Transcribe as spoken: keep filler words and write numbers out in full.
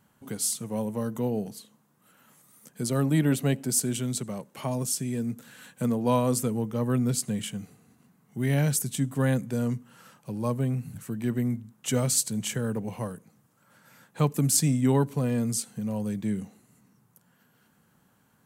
focus of all of our goals. As our leaders make decisions about policy and, and the laws that will govern this nation, we ask that you grant them a loving, forgiving, just, and charitable heart. Help them see your plans in all they do.